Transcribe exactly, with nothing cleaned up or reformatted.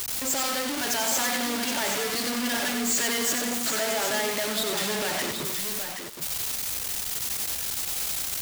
ऐसा होता है कि पचास साठ लोगों की पार्टी होती है तो फिर अपन इस तरह से थोड़ा ज़्यादा आइटम सोच भी पाते